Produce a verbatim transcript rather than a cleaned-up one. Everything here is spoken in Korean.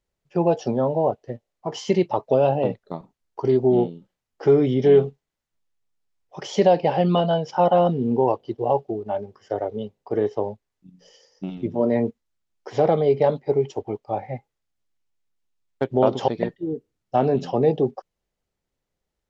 표가 중요한 것 같아. 확실히 바꿔야 해. 그러니까, 그리고 음, 그 일을 음, 확실하게 할 만한 사람인 것 같기도 하고, 나는 그 사람이. 그래서 음. 이번엔 그 사람에게 한 표를 줘볼까 해. 뭐, 나도 되게, 전에도, 나는 음, 전에도